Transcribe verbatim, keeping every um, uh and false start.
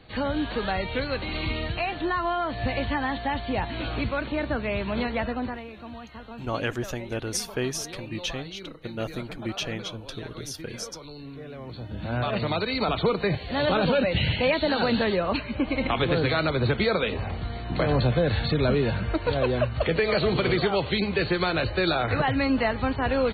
Come to my truth. Es la voz, es Anastasia. Y por cierto que, Muñoz, ya te contaré cómo está el concierto. Not everything that is faced can be changed, but nothing can be changed until it is faced. Vamos a Madrid, mala suerte. No te mala preocupes, suerte. Que ya te lo cuento yo. A veces se gana, a veces se pierde. ¿Qué vamos a hacer? Así es la vida. Ya, ya. Que tengas un felicísimo fin de semana, Estela. Igualmente, Alfonso Arús.